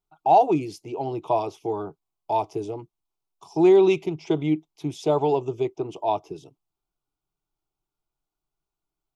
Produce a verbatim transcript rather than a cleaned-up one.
always the only cause for autism, clearly contribute to several of the victims' autism.